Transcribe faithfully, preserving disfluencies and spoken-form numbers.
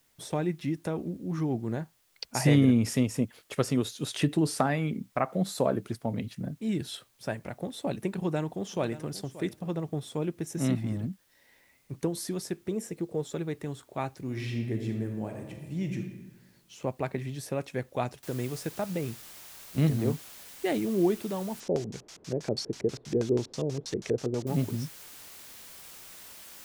só lhe dita o, o jogo, né? A regra. Sim, sim, sim. Tipo assim, os, os títulos saem pra console, principalmente, né? Isso, saem pra console. Tem que rodar no console. Então eles são feitos pra rodar no console e o P C se vira. Uhum. Então, se você pensa que o console vai ter uns quatro gigas de memória de vídeo, sua placa de vídeo, se ela tiver quatro também, você tá bem. Entendeu? Uhum. E aí um oito dá uma folga, né? Caso você queira subir a resolução, não sei, queira fazer alguma uhum. coisa.